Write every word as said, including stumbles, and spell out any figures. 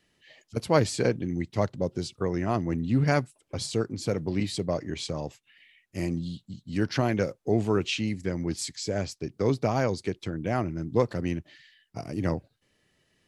That's why I said, and we talked about this early on, when you have a certain set of beliefs about yourself and you're trying to overachieve them with success, that those dials get turned down. And then look, I mean, uh, you know,